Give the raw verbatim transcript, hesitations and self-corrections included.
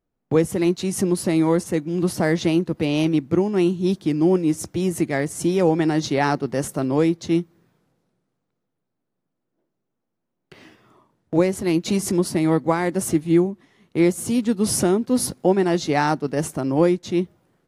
O excelentíssimo senhor segundo sargento P M Bruno Henrique Nunes Pise Garcia, homenageado desta noite. O excelentíssimo senhor guarda civil Ercídio dos Santos, homenageado desta noite.